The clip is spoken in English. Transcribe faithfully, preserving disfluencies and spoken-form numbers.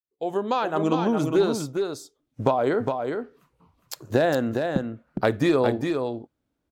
over mine. Over I'm going to lose, lose this buyer. Buyer. Then, then I deal. I deal.